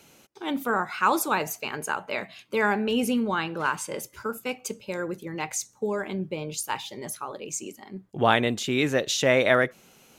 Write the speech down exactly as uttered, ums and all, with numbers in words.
And for our Housewives fans out there, there are amazing wine glasses, perfect to pair with your next pour and binge session this holiday season. Wine and Cheese at Shea Eric